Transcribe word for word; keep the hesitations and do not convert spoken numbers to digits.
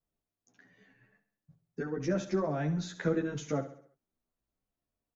There were just drawings, coded instructions.